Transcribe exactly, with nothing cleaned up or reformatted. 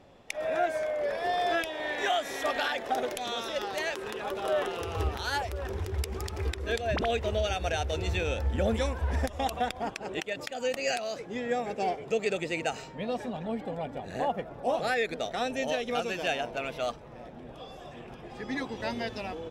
よっしゃ、外角か。はい。ということでノーヒットノーランまであとにじゅうよん。いきなり近づいてきたよ。にじゅうよんあと。ドキドキしてきた。目指すのはノーヒットノーランじゃん。パーフェクト。パーフェクト。完全試合いきましょう。完全試合やってみましょう。守備力考えたら。